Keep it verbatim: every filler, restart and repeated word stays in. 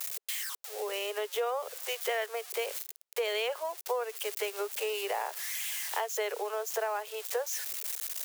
Bueno, yo literalmente te dejo porque tengo que ir a hacer unos trabajitos